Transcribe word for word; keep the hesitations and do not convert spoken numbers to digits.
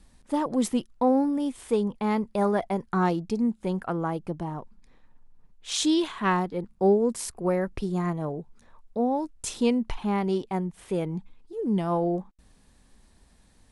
That was the only thing Aunt Ella and I didn't think alike about. She had an old square piano, all tin-panny and thin, you know.